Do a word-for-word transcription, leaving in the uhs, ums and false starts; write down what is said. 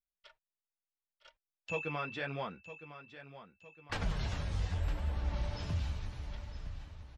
Pokemon Gen one. Pokemon Gen one. Pokemon.